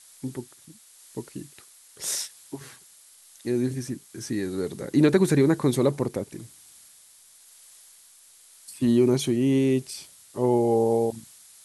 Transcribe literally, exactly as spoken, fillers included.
Un po- poquito. Uf, es difícil. Sí, es verdad. ¿Y no te gustaría una consola portátil? Sí, una Switch o...